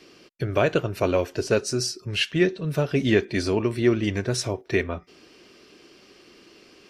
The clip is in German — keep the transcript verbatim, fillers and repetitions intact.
Im weiteren Verlauf des Satzes umspielt und variiert die Solovioline das Hauptthema.